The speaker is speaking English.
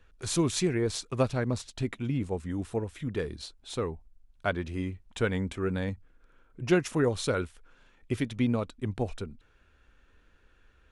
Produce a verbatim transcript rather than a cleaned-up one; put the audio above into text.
So serious that I must take leave of you for a few days. So, added he, turning to Renée, judge for yourself if it be not important.